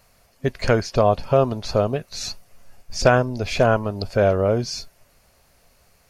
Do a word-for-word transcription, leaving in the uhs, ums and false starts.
It co-starred Herman's Hermits, Sam the Sham and the Pharaohs.